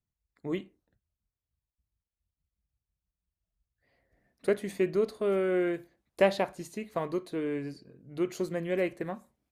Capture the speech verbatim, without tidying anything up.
Oui. Toi, tu fais d'autres euh, tâches artistiques, enfin d'autres euh, d'autres choses manuelles avec tes mains?